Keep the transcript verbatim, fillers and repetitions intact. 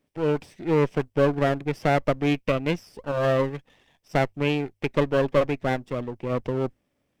sports football ground के साथ अभी टेनिस और साथ में पिकल बॉल का भी काम चालू किया, तो